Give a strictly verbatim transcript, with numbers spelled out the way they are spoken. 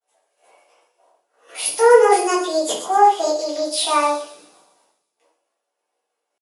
Что нужно пить, кофе или чай?